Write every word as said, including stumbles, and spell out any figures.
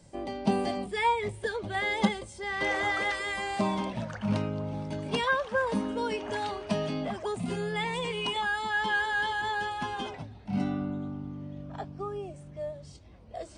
Serce becze, zjawa tvojto tako sleja. Ako iskaš da